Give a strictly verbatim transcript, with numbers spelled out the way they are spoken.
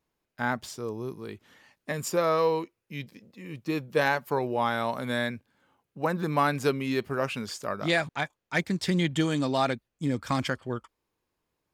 Absolutely. And so you d you did that for a while, and then when did Monzo Media Productions start up? Yeah, I I continued doing a lot of, you know, contract work